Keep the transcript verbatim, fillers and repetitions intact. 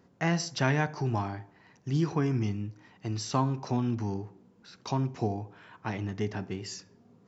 S Jayakumar Lee Huei Min and Song Koon Poh are in the database